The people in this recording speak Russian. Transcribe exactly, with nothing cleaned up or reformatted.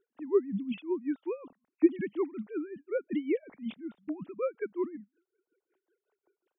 Всего ведущего без слов я не хотел рассказать про три отличных способа, которые